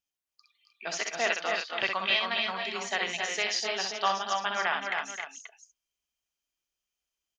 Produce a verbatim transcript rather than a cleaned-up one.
Los expertos recomiendan no utilizar en exceso las tomas panorámicas.